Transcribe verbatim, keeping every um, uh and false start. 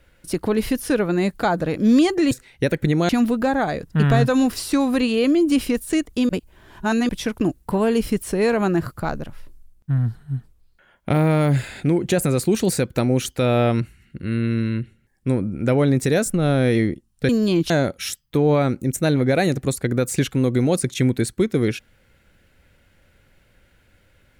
эти квалифицированные кадры медленнее, я так понимаю, чем выгорают. Mm-hmm. И поэтому все время дефицит, и, Анна, подчеркну, квалифицированных кадров. Mm-hmm. а, ну, честно, заслушался, потому что м- ну, довольно интересно. И, то есть, что эмоциональное выгорание — это просто когда ты слишком много эмоций к чему-то испытываешь.